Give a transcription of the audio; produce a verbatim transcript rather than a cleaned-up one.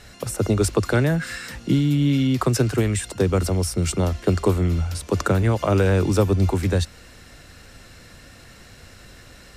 ostatniego spotkania i koncentrujemy się tutaj bardzo mocno już na piątkowym spotkaniu, ale u zawodników widać